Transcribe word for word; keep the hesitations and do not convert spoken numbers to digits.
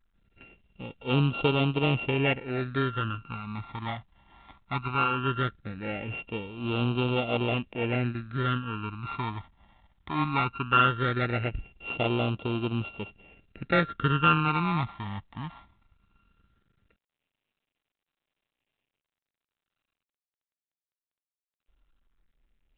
endişelendiren şeyler olduğu zaman, yani mesela acaba olacak mı veya işte yengeye olan, olan bir güven olur, bir şey olur. İlla ki bazı yerlerde hep sallantıya girmiştir. Bu tarz kırılganlarını nasıl yönettiniz?